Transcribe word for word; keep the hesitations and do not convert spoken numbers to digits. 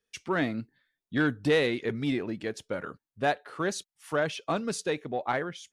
spring, your day immediately gets better. That crisp, fresh, unmistakable Irish